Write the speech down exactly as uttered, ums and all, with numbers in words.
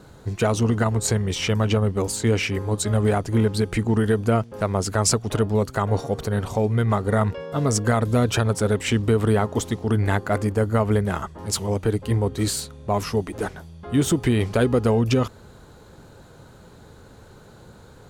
ჯაზური გამოცემის შემაჯამებელ სიაში მოწინავე ადგილებზე ფიგურირებდა და მას განსაკუთრებულად გამოხობდნენ ხოლმე, მაგრამ ამას გარდა ჩანაწერებში ბევრი აკუსტიკური ნაკადი და გავლენაა. ეს ყველაფერი კი მოდის ბავშვობიდან. იუსუფი დაიბადა ოჯახ